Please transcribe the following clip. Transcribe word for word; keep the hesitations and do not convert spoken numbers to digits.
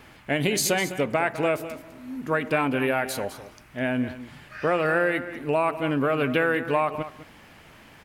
and he sank the back left right down to the axle. And Brother Eric Lockman and Brother Derek Lockman